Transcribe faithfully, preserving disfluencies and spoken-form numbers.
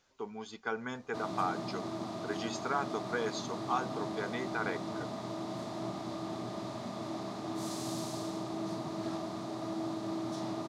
musicalmente da Paggio, registrato presso Altro Pianeta Rec.